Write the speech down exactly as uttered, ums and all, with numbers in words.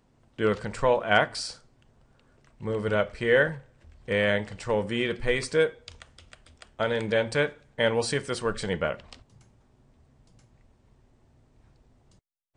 do a control X, move it up here, and control V to paste it, unindent it, and we'll see if this works any better.